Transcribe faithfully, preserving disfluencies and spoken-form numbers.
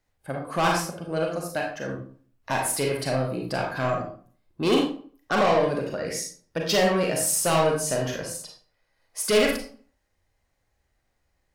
from across the political spectrum at state of tel aviv dot com. Me? I'm all over the place, but generally a solid centrist. State of